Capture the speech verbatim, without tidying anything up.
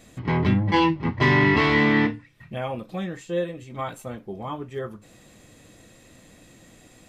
Now on the cleaner settings, you might think, well, why would you ever